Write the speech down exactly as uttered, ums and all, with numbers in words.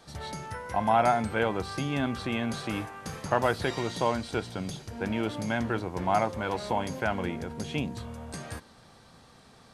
Amada unveiled the C M C N C Carbicycler Sawing Systems, the newest members of Amada's metal sawing family of machines.